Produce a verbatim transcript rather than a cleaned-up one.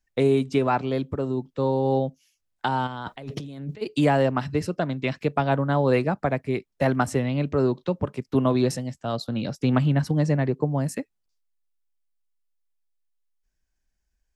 eh, llevarle el producto a- al cliente y además de eso también tienes que pagar una bodega para que te almacenen el producto porque tú no vives en Estados Unidos. ¿Te imaginas un escenario como ese?